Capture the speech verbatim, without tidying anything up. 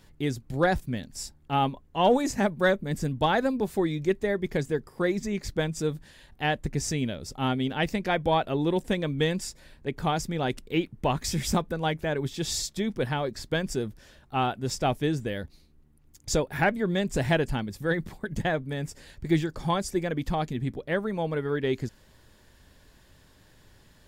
is breath mints. Um, always have breath mints and buy them before you get there because they're crazy expensive at the casinos. I mean, I think I bought a little thing of mints that cost me like eight bucks or something like that. It was just stupid how expensive uh, the stuff is there. So have your mints ahead of time. It's very important to have mints because you're constantly going to be talking to people every moment of every day because